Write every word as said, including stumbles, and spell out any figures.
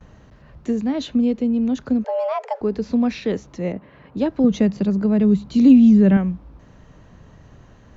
Ты знаешь, мне это немножко напоминает какое-то сумасшествие. Я, получается, разговариваю с телевизором.